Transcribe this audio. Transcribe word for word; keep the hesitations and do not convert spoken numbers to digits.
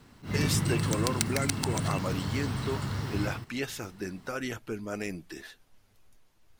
Es de color blanco amarillento en las piezas dentarias permanentes.